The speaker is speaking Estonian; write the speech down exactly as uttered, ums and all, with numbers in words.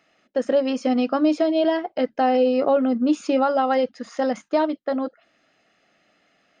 Tas revisjonikomisjonile, et ta ei olnud Nissi vallavalitsus sellest teavitanud.